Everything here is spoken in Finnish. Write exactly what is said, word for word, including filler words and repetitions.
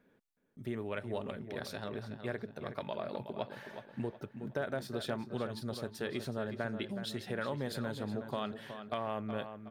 viime vuoden huonoimpia. Sehän oli ihan järkyttävän kamala elokuva. Mutta tä- tässä tosiaan unohdin sanoa, että se Islantilainen bändi on siis heidän omien sanansa mukaan um,